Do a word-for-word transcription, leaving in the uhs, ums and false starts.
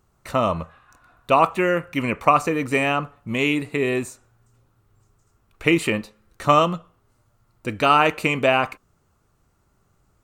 come. Doctor giving a prostate exam made his patient come. The guy came back